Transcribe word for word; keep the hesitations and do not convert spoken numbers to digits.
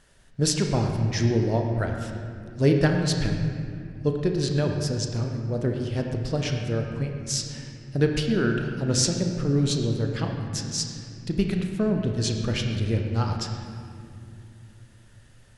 Mister Boffin drew a long breath, laid down his pen, looked at his notes as doubting whether he had the pleasure of their acquaintance, and appeared, on a second perusal of their countenances, to be confirmed in his impression that he had not.